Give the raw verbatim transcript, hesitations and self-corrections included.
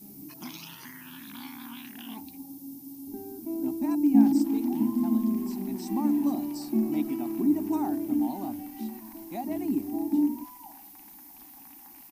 The Papillon's stately intelligence and smart looks make it a breed apart from all others. At any age,